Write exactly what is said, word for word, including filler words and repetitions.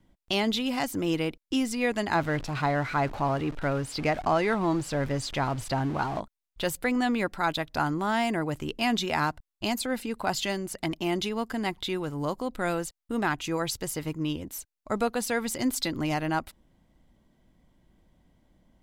Angie has made it easier than ever to hire high-quality pros to get all your home service jobs done well. Just bring them your project online or with the Angie app, answer a few questions, and Angie will connect you with local pros who match your specific needs. Or book a service instantly at an up.